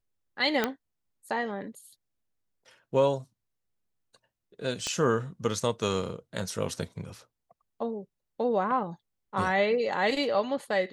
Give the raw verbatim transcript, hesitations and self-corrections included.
I know. Silence. Well, uh, sure, but it's not the answer I was thinking of. Oh, oh wow. Yeah. I I almost like